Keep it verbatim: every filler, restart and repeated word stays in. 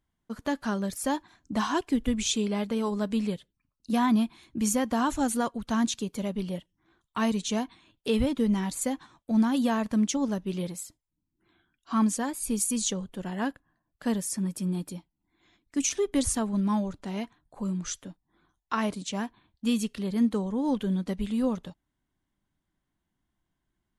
kalırsa daha kötü bir şeyler de olabilir. Yani bize daha fazla utanç getirebilir. Ayrıca eve dönerse ona yardımcı olabiliriz. Hamza sessizce oturarak karısını dinledi. Güçlü bir savunma ortaya koymuştu. Ayrıca dediklerin doğru olduğunu da biliyordu.